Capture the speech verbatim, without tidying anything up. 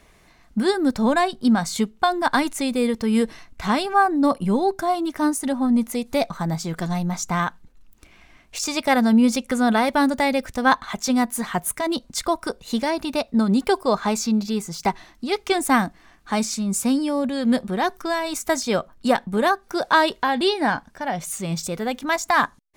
ブーム到来、今出版が相次いでいるという台湾の妖怪に関する本についてお話を伺いました。しちじからのミュージックゾーンライブ&ダイレクトははちがつはつかに遅刻、日帰りでのにきょくを配信リリースしたゆっきゅんさん、配信専用ルームブラックアイスタジオ、いやブラックアイアリーナから出演していただきました。